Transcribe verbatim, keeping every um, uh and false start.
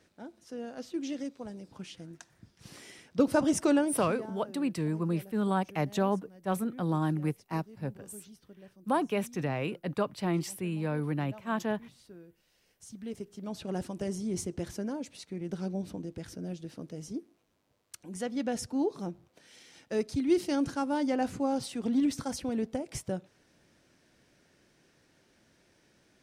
Hein, c'est à suggérer pour l'année prochaine. Donc Fabrice Collin. So, what do we do when we feel like our job doesn't align with our purpose? My guest today, Adopt Change C E O Renee Carter, ciblé effectivement sur la fantaisie et ses personnages, puisque les dragons sont des personnages de fantaisie. Xavier Bascour, euh, qui lui fait un travail à la fois sur l'illustration et le texte.